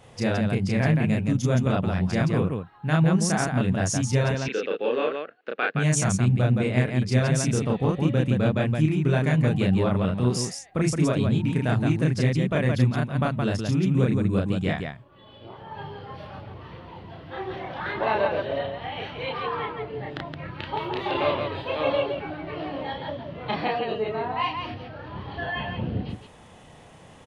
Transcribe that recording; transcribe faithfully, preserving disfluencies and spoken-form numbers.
Jalan Kenjeran dengan tujuan Pelabuhan Jamrut. Namun saat melintasi Jalan Sidotopolo, tepatnya samping Bank B R I Jalan Sidotopo, tiba-tiba ban kiri belakang bagian luar meletus. Peristiwa ini diketahui terjadi pada Jumat empat belas Juli dua ribu dua puluh tiga.